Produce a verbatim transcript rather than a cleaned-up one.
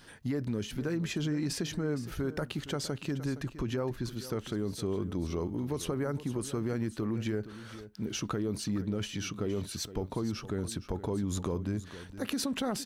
jedność. Wydaje mi się, że jesteśmy w takich czasach, kiedy tych podziałów jest wystarczająco dużo. Włocławianki, włocławianie to ludzie szukający jedności, szukający spokoju, szukający pokoju, zgody. Takie są czasy.